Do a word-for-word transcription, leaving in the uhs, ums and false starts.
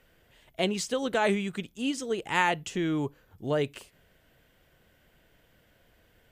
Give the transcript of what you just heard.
And he's still a guy who you could easily add to, like,